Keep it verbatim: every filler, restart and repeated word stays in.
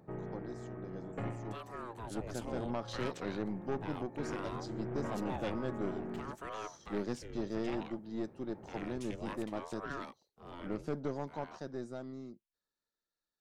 scroller sur les réseaux sociaux. Je préfère marcher et j'aime beaucoup, beaucoup cette activité. Ça me permet de, de respirer, d'oublier tous les problèmes et vider ma tête. Le fait de rencontrer des amis